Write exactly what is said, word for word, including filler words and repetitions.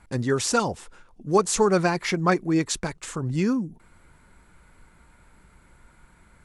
And yourself, what sort of action might we expect from you?